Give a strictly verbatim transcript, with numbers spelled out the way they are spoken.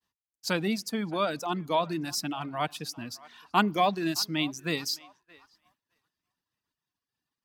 So these two words, ungodliness and unrighteousness, ungodliness means this: